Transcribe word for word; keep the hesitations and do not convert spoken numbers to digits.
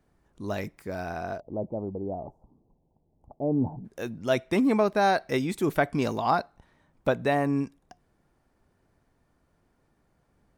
like uh, like everybody else. And uh, like thinking about that, it used to affect me a lot, but then